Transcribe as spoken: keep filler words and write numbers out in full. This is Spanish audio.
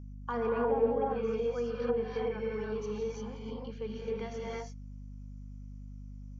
Adelaida Argüelles fue hija de Pedro Argüelles Mesa y Felicita Sens.